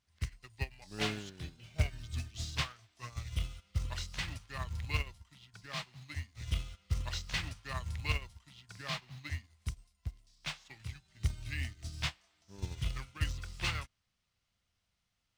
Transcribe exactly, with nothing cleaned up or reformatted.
And though my old school homies do the same thing, I still got love cause you gotta live. I still got love cause you gotta live. So you can give. And raise a family.